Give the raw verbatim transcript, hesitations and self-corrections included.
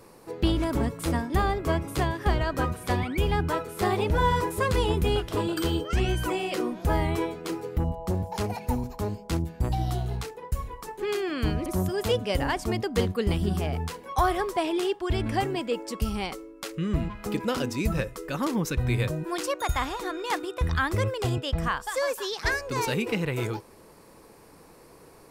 पीला बक्सा, लाल बक्सा, हरा बक्सा, नीला बक्सा, सारे बक्सा में देखे नीचे से ऊपर। हम्म, सूजी गैराज में तो बिल्कुल नहीं है और हम पहले ही पूरे घर में देख चुके हैं। हम्म, कितना अजीब है, कहाँ हो सकती है? मुझे पता है, हमने अभी तक आंगन में नहीं देखा। सूजी आंगन। तुम सही कह रही हो।